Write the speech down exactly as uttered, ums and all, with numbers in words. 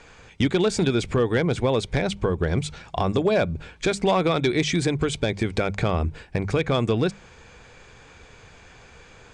You can listen to this program as well as past programs on the web. Just log on to issues in perspective dot com and click on the list.